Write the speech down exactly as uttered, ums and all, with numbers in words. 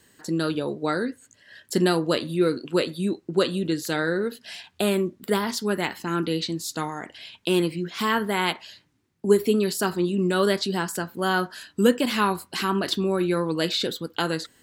to know your worth, to know what you're, what you, what you deserve. And that's where that foundation starts. And if you have that within yourself and you know that you have self-love, look at how, how much more your relationships with others